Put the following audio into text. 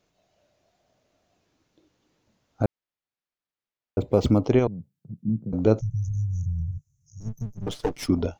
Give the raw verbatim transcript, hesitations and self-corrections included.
Посмотрел, мы когда-то разговаривали. Это просто чудо.